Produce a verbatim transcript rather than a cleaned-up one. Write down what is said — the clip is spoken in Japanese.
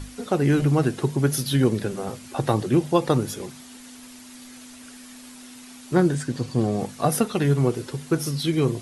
朝から夜まで特別授業みたいなパターンと両方あったんですよ。なんですけど、その、朝から夜まで特別授業の